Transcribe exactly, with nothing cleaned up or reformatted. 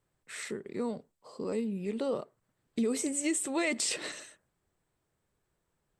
使用和娱乐，游戏机 Switch。